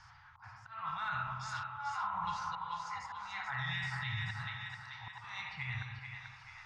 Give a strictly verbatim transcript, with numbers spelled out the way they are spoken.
사람은 쌍쌍으로서 세상에 알릴 수 있는